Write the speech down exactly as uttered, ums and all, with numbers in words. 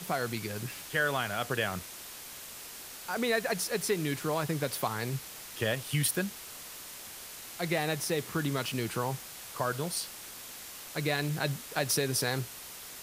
Fire be good. Carolina, up or down? I mean, I'd, I'd, I'd say neutral. I think that's fine. Okay. Houston? Again, I'd say pretty much neutral. Cardinals? Again, I'd, I'd say the same.